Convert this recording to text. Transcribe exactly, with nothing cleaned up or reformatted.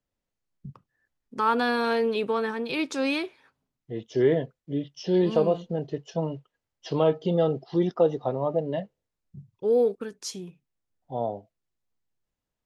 나는 이번에 한 일주일? 일주일? 일주일 응. 잡았으면 대충 주말 끼면 구 일까지 가능하겠네? 오, 그렇지. 어.